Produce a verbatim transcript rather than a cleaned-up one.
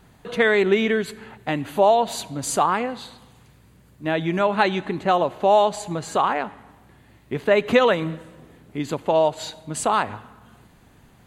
military leaders and false messiahs. Now, you know how you can tell a false messiah? If they kill him, he's a false messiah.